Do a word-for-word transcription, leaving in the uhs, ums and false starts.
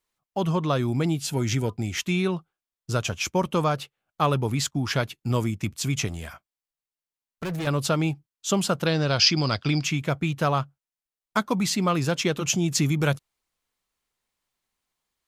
Odhodlajú meniť svoj životný štýl, začať športovať alebo vyskúšať nový typ cvičenia. Pred Vianocami som sa trénera Šimona Klimčíka pýtala, ako by si mali začiatočníci vybrať